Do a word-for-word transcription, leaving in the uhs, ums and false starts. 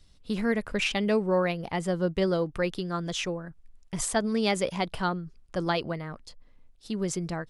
He heard a crescendo roaring as of a billow breaking on the shore. As suddenly as it had come, the light went out. He was in darkness.